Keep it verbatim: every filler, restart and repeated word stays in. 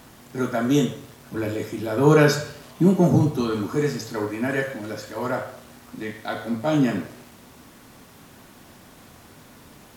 pero también con las legisladoras y un conjunto de mujeres extraordinarias como las que ahora le acompañan.